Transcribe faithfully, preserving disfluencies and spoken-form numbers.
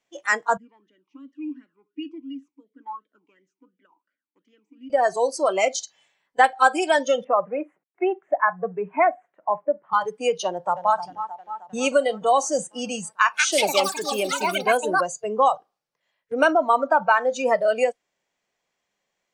and Adhir Ranjan Chaudhary have repeatedly spoken out against the block. The T M C leader has also alleged that Adhir Ranjan Chaudhary speaks at the behest of the Bharatiya Janata Party. He even endorses E D's action against the T M C leaders in West Bengal. Remember, Mamata Banerjee had earlier